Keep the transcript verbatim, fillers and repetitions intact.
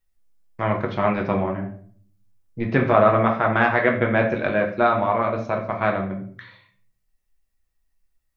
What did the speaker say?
لا ما كانتش عندي طبعا يعني. دي تنفع؟ لا، انا معايا معايا حاجات بمئات الالاف. لا ما اعرف، لسه عارفها حالا منك.